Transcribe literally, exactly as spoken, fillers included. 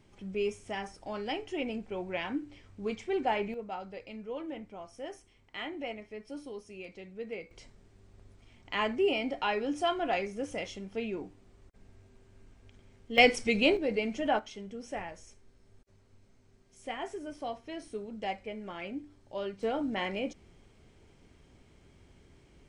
based SaaS online training program, which will guide you about the enrollment process and benefits associated with it. At the end, I will summarize the session for you. Let's begin with Introduction to SaaS. SaaS is a software suite that can mine, alter, manage,